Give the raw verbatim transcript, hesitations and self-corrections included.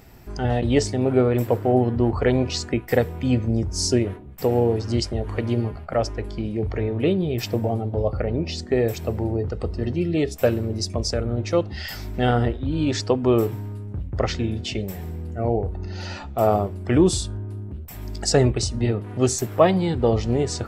Если мы говорим по поводу хронической крапивницы, то здесь необходимо как раз таки ее проявление, и чтобы она была хроническая, чтобы вы это подтвердили, встали на диспансерный учет и чтобы прошли лечение. Вот. Плюс сами по себе высыпания должны сохраняться.